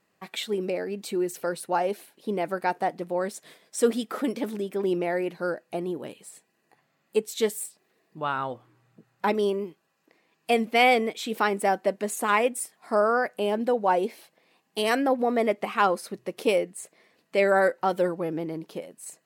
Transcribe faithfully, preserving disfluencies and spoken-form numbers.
actually married to his first wife. He never got that divorce, so he couldn't have legally married her anyways. It's just... Wow. I mean, and then she finds out that besides her and the wife and the woman at the house with the kids, there are other women and kids.